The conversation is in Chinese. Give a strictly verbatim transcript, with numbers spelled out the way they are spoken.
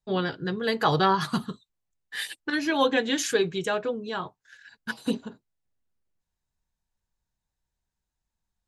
我能能不能搞到？但是我感觉水比较重要。